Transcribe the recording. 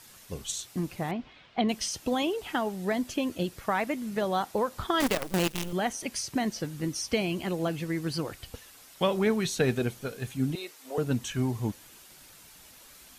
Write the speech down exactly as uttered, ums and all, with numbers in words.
loose. Okay. And explain how renting a private villa or condo may be less expensive than staying at a luxury resort. Well, we always say that if the, if you need more than two hotels,